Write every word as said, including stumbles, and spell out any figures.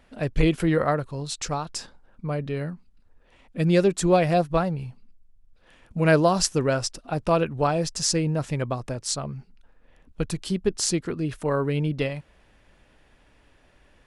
I paid for your articles, Trot, my dear, and the other two I have by me. When I lost the rest, I thought it wise to say nothing about that sum, but to keep it secretly for a rainy day.